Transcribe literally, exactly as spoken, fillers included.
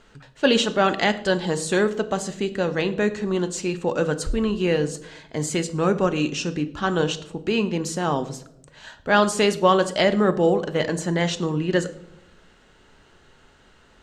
Felicia Brown-Acton has served the Pacifica rainbow community for over twenty years and says nobody should be punished for being themselves. Brown says while it's admirable that international leaders